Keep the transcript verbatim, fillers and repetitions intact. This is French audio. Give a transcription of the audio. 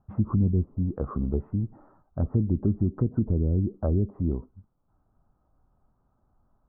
Funabashi à Funabashi à celle de Tokyo Katsutadai à Yachiyo.